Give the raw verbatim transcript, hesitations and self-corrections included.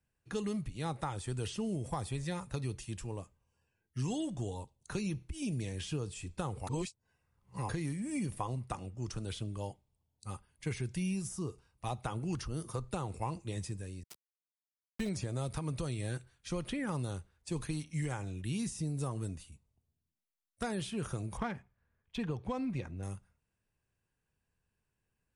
哥伦比亚大学的生物化学家他就提出了，如果可以避免摄取蛋黄啊，可以预防胆固醇的升高啊，这是第一次把胆固醇和蛋黄联系在一起，并且呢，他们断言说这样呢就可以远离心脏问题。但是很快，这个观点呢